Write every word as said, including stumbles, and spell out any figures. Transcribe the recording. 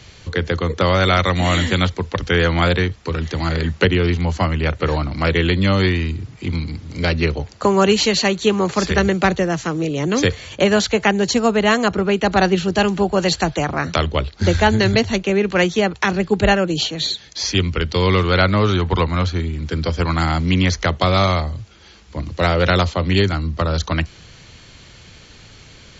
Lo que te contaba de la rama valenciana es por parte de madre, por el tema del periodismo familiar, pero bueno, madrileño y, y gallego. Con orixes aquí en Monforte sí. Tamén parte da familia, non? Sí. E dos que cando chega o verán aproveita para disfrutar un pouco desta terra. Tal cual. De cando en vez hai que vir por aquí a, a recuperar orixes. Siempre, todos los veranos, yo por lo menos intento hacer una mini escapada, bueno, para ver a la familia y también para desconectar.